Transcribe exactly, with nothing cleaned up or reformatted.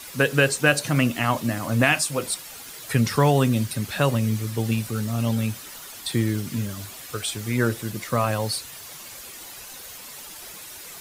that, that's that's coming out now, and that's what's controlling and compelling the believer not only to, you know, persevere through the trials,